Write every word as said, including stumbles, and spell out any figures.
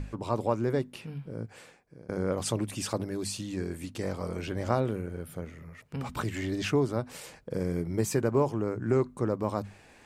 le bras droit de l'évêque. Mmh. Euh, euh, alors sans doute qu'il sera nommé aussi euh, vicaire euh, général. Euh, enfin, je ne peux mmh. pas préjuger des choses, hein, euh, mais c'est d'abord le, le collaborateur.